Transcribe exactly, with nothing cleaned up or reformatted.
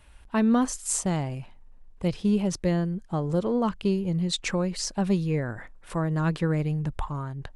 I must say that he has been a little lucky in his choice of a year for inaugurating the pond.